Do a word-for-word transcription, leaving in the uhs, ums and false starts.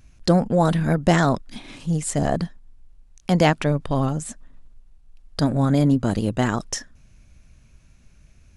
"Don't want her about," he said, and after a pause, "Don't want anybody about."